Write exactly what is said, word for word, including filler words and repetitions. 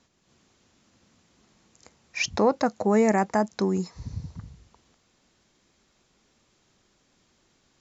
что такое рататуй